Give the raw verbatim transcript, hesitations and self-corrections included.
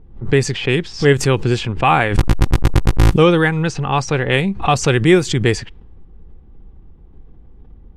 Basic shapes, Wavetable position five. Lower the randomness on oscillator A. Oscillator B, let's do basic